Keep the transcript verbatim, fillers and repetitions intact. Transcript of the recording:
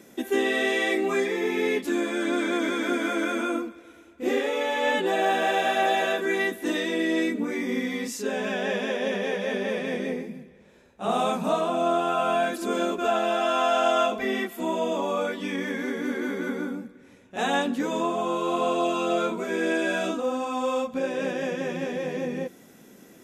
Everything we do, in everything we say, our hearts will bow before you, and your